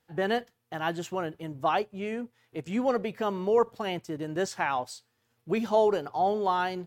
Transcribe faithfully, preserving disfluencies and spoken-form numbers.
Bennett, and I just want to invite you, if you want to become more planted in this house, we hold an online